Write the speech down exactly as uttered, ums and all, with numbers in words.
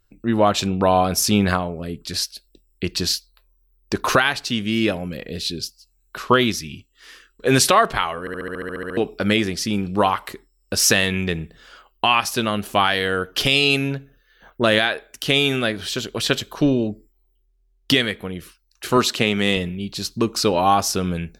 rewatching Raw and seeing how like just it just the Crash T V element is just crazy, and the star power, amazing. Seeing Rock ascend and Austin on fire, Kane, like I, Kane, like was such, was such a cool gimmick when he first came in. He just looked so awesome, and